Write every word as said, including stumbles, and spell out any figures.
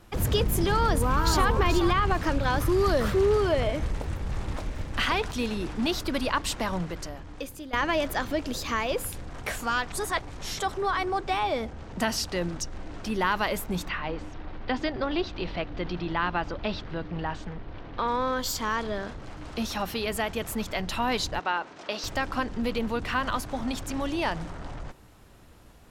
Jetzt geht's los. Wow. Schaut mal, die Lava kommt raus. Cool. Cool. Halt, Lilly. Nicht über die Absperrung, bitte. Ist die Lava jetzt auch wirklich heiß? Quatsch, das ist doch nur ein Modell. Das stimmt. Die Lava ist nicht heiß. Das sind nur Lichteffekte, die die Lava so echt wirken lassen. Oh, schade. Ich hoffe, ihr seid jetzt nicht enttäuscht, aber echter konnten wir den Vulkanausbruch nicht simulieren.